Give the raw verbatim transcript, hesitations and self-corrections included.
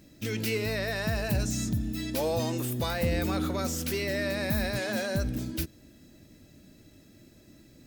Чудес он в поэмах воспет.